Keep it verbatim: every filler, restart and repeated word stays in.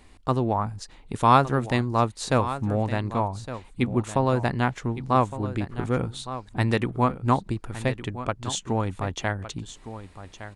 Otherwise, if either of them loved self more than God, it would follow that natural love would be perverse, and that it would not be perfected but destroyed by charity.